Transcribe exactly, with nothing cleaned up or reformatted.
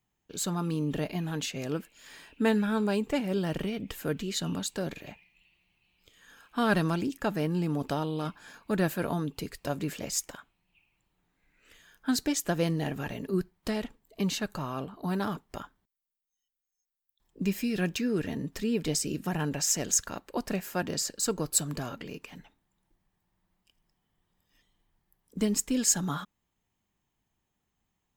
som var mindre än han själv, men han var inte heller rädd för de som var större. Haren var lika vänlig mot alla och därför omtyckt av de flesta. Hans bästa vänner var en utter, en schakal och en apa. De fyra djuren trivdes i varandras sällskap och träffades så gott som dagligen. Den stillsamma